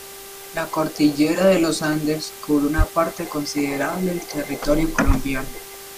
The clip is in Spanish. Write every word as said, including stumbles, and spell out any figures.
La cordillera de los Andes cubre una parte considerable del territorio colombiano.